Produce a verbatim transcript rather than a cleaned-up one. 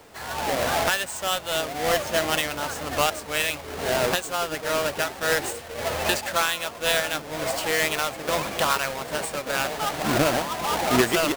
I just saw the award ceremony when I was on the bus waiting. Yeah, I saw the girl that got first just crying up there and everyone was cheering and I was like, oh my god, I want that so bad. You're, so,